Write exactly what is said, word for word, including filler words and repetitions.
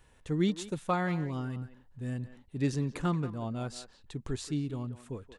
To reach the firing line, then, it is incumbent on us to proceed on foot.